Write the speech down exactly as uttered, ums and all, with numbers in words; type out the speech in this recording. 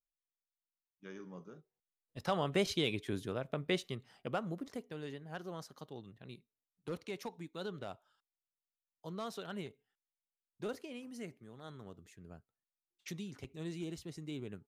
Yayılmadı. E tamam beş G'ye geçiyoruz diyorlar. Ben beş G'nin ya ben mobil teknolojinin her zaman sakat olduğunu. Hani dört G çok büyük bir adım da ondan sonra hani dört G neyimize yetmiyor onu anlamadım şimdi ben. Şu değil teknoloji gelişmesin değil benim